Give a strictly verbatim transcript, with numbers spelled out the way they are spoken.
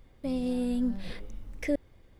เพลง